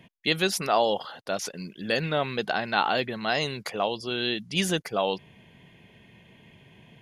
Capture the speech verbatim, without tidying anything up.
Wir wissen auch, dass in Ländern mit einer allgemeinen Klausel diese Klausel